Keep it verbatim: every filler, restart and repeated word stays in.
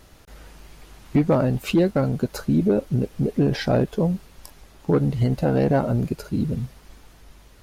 Über ein Vierganggetriebe mit Mittelschaltung wurden die Hinterräder angetrieben.